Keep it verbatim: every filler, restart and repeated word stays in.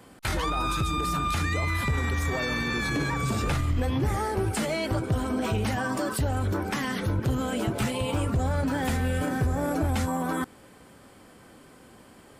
난 아무 때도 오히려도 좋아 보여 pretty woman.